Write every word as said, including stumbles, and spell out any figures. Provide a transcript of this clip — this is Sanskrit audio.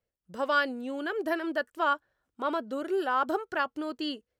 भवान् न्यूनं धनं दत्त्वा मम दुर्लाभं प्राप्नोति।